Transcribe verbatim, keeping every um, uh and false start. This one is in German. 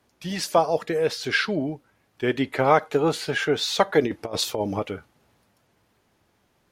Dies war auch der erste Schuh, der die charakteristische Saucony-Passform hatte.